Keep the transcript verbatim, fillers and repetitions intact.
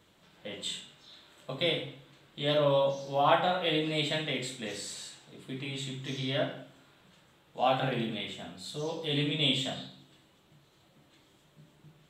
H. Okay, here uh, water elimination takes place. If it is shift here, water elimination. So elimination.